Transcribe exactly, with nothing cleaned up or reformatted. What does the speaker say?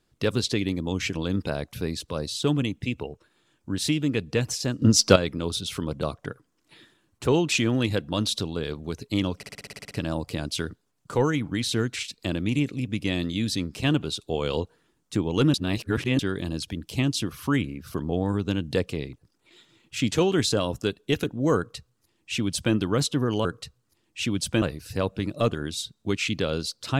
devastating emotional impact faced by so many people receiving a death sentence diagnosis from a doctor. Told she only had months to live with anal canal cancer, Corey researched and immediately began using cannabis oil to eliminate her cancer and has been cancer-free for more than a decade. She told herself that if it worked, she would spend the rest of her life, she would spend life helping others, which she does time